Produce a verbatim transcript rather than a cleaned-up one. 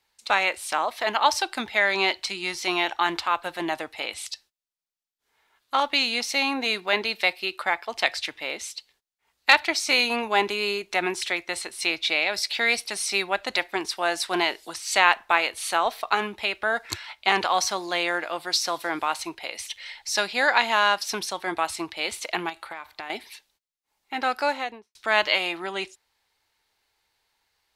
by itself and also comparing it to using it on top of another paste. I'll be using the Wendy Vecchi Crackle Texture Paste. After seeing Wendy demonstrate this at C H A, I was curious to see what the difference was when it was sat by itself on paper and also layered over silver embossing paste. So here I have some silver embossing paste and my craft knife. And I'll go ahead and spread a really